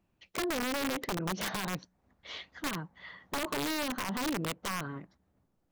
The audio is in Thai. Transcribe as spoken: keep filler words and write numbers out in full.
ก็เลยไม่ได้นึกถึงน้องช้างค่ะแล้วคุณแม่อะคะถ้าอยู่ในป่า